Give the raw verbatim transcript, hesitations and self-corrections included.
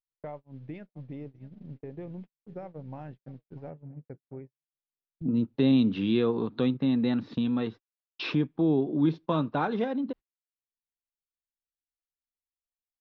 ficavam dentro dele, entendeu? Não precisava mágica, não precisava muita coisa. Entendi, eu, eu tô entendendo sim, mas tipo, o espantalho já era